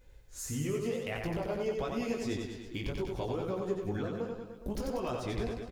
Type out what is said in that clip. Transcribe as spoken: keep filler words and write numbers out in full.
CEO যে এত টাকা নিয়ে পালিয়ে গেছে, এটা তো খবরের কাগজে পড়লাম না। কোথায় বলা আছে এটা?